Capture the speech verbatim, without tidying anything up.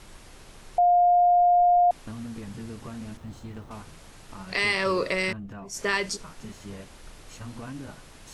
能不能点这个关联分析的话，啊， L N 看到啊这些相关的